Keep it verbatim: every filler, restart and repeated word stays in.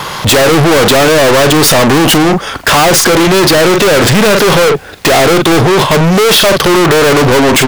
જ્યારે હું અજાણ્યા અવાજો સાંભળું છું, ખાસ કરીને જ્યારે તે અડધી રાતે હોય, ત્યારે તો હું હંમેશા થોડો ડર અનુભવું છું.